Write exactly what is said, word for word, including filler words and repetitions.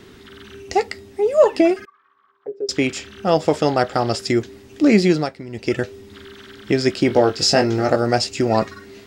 Tech, are you okay? Speech. I'll fulfill my promise to you. Please use my communicator. Use the keyboard to send whatever message you want.